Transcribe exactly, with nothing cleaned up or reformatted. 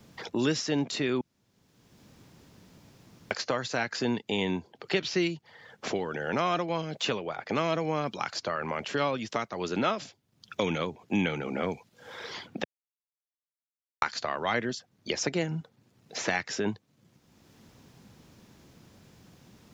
listen to Star Saxon in Poughkeepsie, Foreigner in Ottawa, Chilliwack in Ottawa, Black Star in Montreal. You thought that was enough? Oh, no, no, no, no. Black Star Riders, yes again, Saxon,